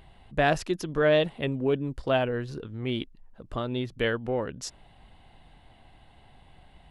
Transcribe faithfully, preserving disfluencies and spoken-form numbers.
baskets of bread and wooden platters of meat upon these bare boards.